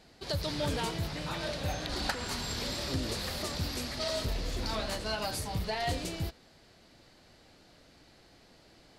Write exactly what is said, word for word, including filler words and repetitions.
Tout le monde a. Ah, on a la sandale.